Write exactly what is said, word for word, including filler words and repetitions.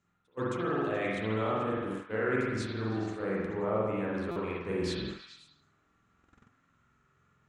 Our turtle eggs went out into very considerable trade throughout the Amazonian basin.